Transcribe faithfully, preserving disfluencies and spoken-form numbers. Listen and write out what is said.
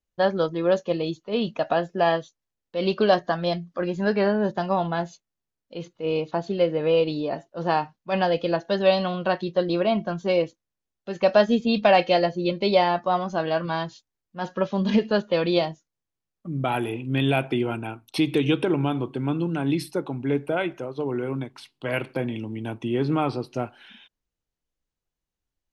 los libros que leíste y capaz las películas también, porque siento que esas están como más este, fáciles de ver y, as- o sea, bueno, de que las puedes ver en un ratito libre, entonces, pues capaz sí, sí, para que a la siguiente ya podamos hablar más, más profundo de estas teorías. Vale, me late, Ivana. Sí, te, yo te lo mando, te mando una lista completa y te vas a volver una experta en Illuminati. Es más, hasta